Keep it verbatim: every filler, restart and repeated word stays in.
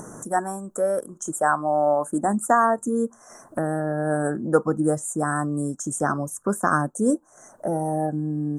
Praticamente ci siamo fidanzati, eh, dopo diversi anni ci siamo sposati, ehm,